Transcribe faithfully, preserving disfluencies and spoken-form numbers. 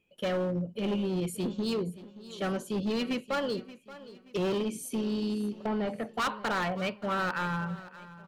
que é um, ele, esse rio, chama-se Rio Ivipani. Ele se conecta com a praia, né? Com a, a,